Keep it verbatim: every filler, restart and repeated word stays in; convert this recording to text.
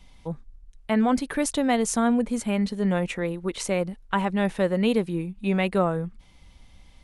And Monte Cristo made a sign with his hand to the notary, which said, "I have no further need of you, you may go."